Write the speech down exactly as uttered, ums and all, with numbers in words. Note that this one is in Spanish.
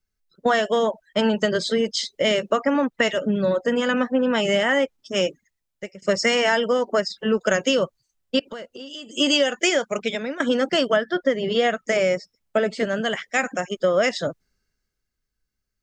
juego en Nintendo Switch eh, Pokémon, pero no tenía la más mínima idea de que, de que fuese algo pues lucrativo y, pues, y, y y divertido, porque yo me imagino que igual tú te diviertes coleccionando las cartas y todo eso.